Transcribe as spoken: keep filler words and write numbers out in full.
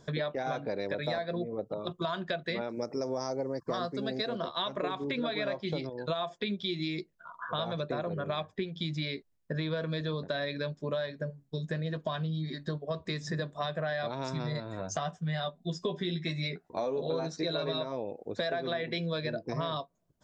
अभी आप क्या करें कर, या अगर वो तो प्लान करते हैं मतलब वहां अगर मैं हाँ तो मैं कह रहा हूँ ना आप राफ्टिंग वगैरह कीजिए, राफ्टिंग कीजिए। हाँ मैं बता रहा हूँ ना, राफ्टिंग कीजिए रिवर में जो होता है एकदम पूरा एकदम बोलते नहीं जो पानी जो बहुत तेज से जब भाग रहा है आप उसी में साथ में आप उसको फील कीजिए। और उसके अलावा पैराग्लाइडिंग वगैरह हाँ